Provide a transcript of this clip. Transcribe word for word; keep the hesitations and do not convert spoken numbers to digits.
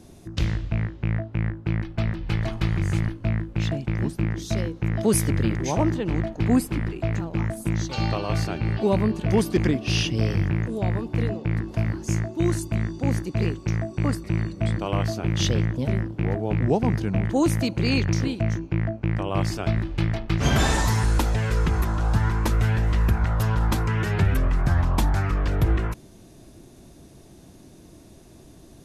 Pusti priču. U ovom trenutku. Pusti priču. Talasanje. U ovom trenutku. Pusti priču. Šet. U ovom trenutku. Talasanje. Pusti. Pusti priču. Pusti priču. Talasanje. Šetnja. U ovom, u ovom trenutku. Pusti priču. Priču. Talasanje.